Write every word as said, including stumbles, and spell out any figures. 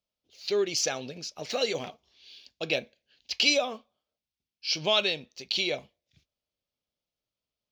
thirty soundings. I'll tell you how. Again, Tekiah, Shvarim, Tekiah,